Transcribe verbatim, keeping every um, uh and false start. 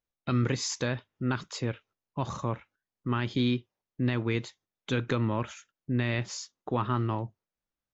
ym mryste, natur, ochr, mae hi, newid, dy gymorth, nes, gwahanol.